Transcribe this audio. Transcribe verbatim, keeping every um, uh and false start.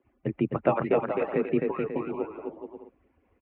El tipo estaba haciendo ese tipo de juego.